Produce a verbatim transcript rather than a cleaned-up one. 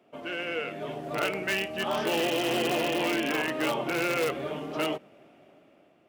And make it so you get there.